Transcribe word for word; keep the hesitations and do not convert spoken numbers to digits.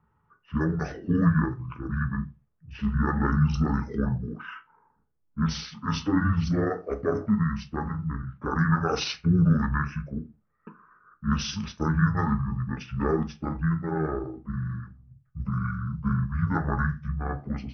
será una joya del Caribe y sería la isla de Holbox. Es esta isla, aparte de estar en el Caribe más puro de México, es, está llena de biodiversidad, está llena de, de, de vida marítima, pues